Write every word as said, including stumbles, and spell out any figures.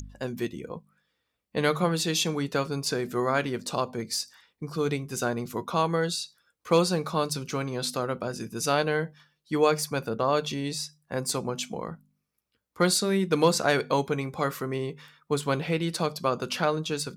and video. In our conversation, we delved into a variety of topics, including designing for commerce, pros and cons of joining a startup as a designer, U X methodologies, and so much more. Personally, the most eye-opening part for me was when Haiti talked about the challenges of